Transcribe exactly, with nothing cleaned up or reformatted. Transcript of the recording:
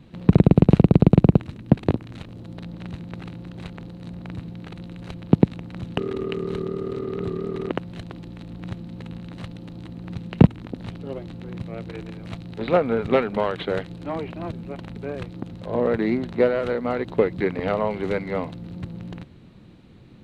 He's Leonard, Leonard Mark, sir. No, he's not. He's left today. Already. He got out of there mighty quick, didn't he? How long has he been gone?